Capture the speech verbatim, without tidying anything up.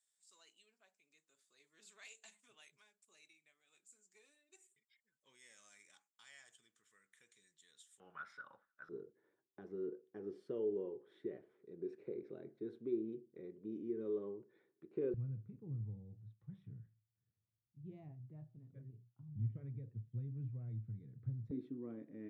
So, like, even if I can get the flavors right, I feel like my plating never looks as good. Oh, yeah, like, I actually prefer cooking just for myself as a as a as a solo chef in this case, like just me and me eating alone, because when the people involved, there's pressure. Yeah, definitely. Um, you try to get the flavors right, you try to get the presentation right, and